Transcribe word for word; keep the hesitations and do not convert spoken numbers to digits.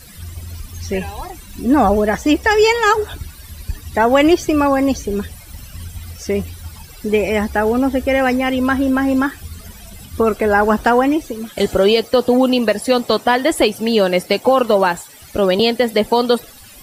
Sí. ¿Pero ahora? No, ahora sí está bien el agua. Está buenísima, buenísima. Sí. De, hasta uno se quiere bañar y más y más y más, porque el agua está buenísima. El proyecto tuvo una inversión total de seis millones de córdobas, provenientes de fondos